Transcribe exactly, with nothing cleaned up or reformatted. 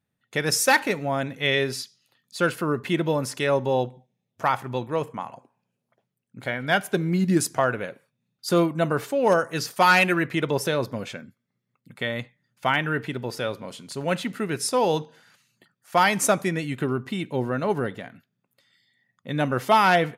Okay, the second one is search for repeatable and scalable, profitable growth model. Okay, and that's the meatiest part of it. So number four is find a repeatable sales motion. Okay, find a repeatable sales motion. So once you prove it's sold, find something that you could repeat over and over again. And number five